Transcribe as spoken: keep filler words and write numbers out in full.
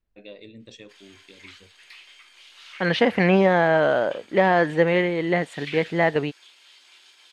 حاجة ايه اللي انت شايفه فيها بالظبط؟ انا شايف ان هي لها زميل، لها سلبيات لها ايجابيات.